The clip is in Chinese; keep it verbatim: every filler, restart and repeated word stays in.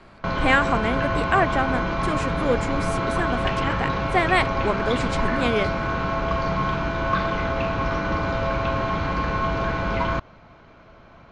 培养好男人的第二招呢，就是做出形象的反差感。在外，我们都是成年人。